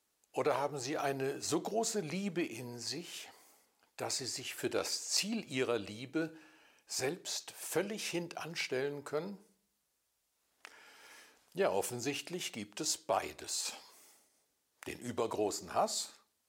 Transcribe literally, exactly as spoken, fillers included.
Oder haben Sie eine so große Liebe in sich, dass Sie sich für das Ziel Ihrer Liebe selbst völlig hintanstellen können? Ja, offensichtlich gibt es beides. Den übergroßen Hass